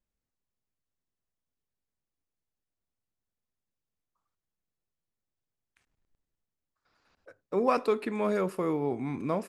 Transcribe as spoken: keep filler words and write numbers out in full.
O ator que morreu foi o. Não